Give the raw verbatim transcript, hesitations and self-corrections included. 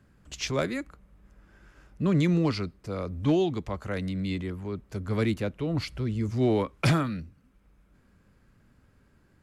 Человек, ну, не может долго, по крайней мере, вот говорить о том, что его